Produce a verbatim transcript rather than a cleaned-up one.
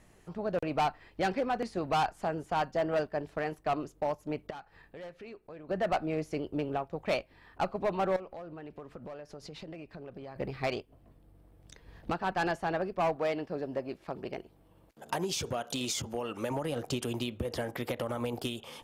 Tugadoriba, Yankhe Matisuba, Sansa General Conference cum Sports Meet, Referee Oirugadaba Musing Minglau Tokre, Akupa Marol, All Manipur Football Association, the Kanglabiyagani Hari. Makatana Sanabaki Power Boy and Thosam the Fang Bigani. Anishubati Subol Memorial T twenty Veteran Cricket Tournament की